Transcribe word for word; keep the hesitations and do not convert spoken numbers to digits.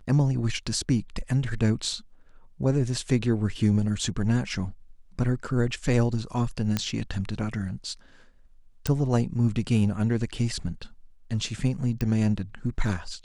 Emily wished to speak to end her doubts whether this figure were human or supernatural, but her courage failed as often as she attempted utterance, till the light moved again under the casement, and she faintly demanded who passed.